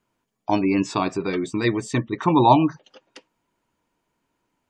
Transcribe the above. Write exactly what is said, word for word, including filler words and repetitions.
on the insides of those, and they would simply come along